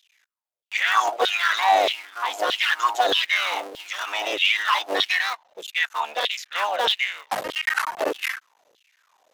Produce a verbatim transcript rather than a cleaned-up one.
क्या ऊपर वाले ऐसा जादू चला गया जो मेरी रील लाइक ना करो उसके फोन का डिस्प्ले उड़ा दो।